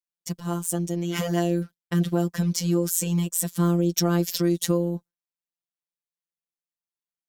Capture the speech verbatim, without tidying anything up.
to pass underneath. Hello, and welcome to your scenic safari drive-through tour.